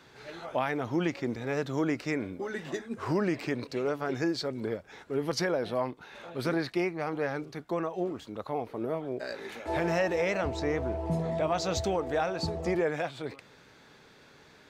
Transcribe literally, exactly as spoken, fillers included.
Og han er hulikind. Han havde et hul i kinden. Hulikind? Hulikind. Det var derfor, han hed sådan der. Og det fortæller jeg så om. Og så er det skægt ved ham der. Han, det er Gunnar Olsen, der kommer fra Nørrebro. Han havde et adamsæble. Der var så stort, vi aldrig... De der der så...